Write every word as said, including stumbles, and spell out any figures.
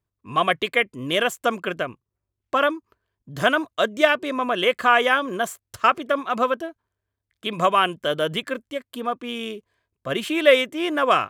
मम टिकेट् निरस्तं कृतम्, परं धनम् अद्यापि मम लेखायां न स्थापितम् अभवत्। किं भवान् तदधिकृत्य किमपि परिशीलयति न वा?